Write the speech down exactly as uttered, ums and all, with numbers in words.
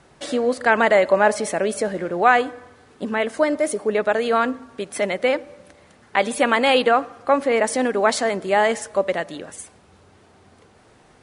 Gibus, Cámara de Comercio y Servicios del Uruguay, Ismael Fuentes y Julio Perdigón, P I T C N T, Alicia Maneiro, Confederación Uruguaya de Entidades Cooperativas.